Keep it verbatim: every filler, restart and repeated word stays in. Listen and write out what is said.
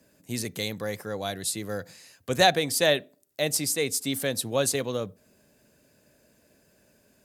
He's a game breaker at wide receiver. But that being said, N C State's defense was able to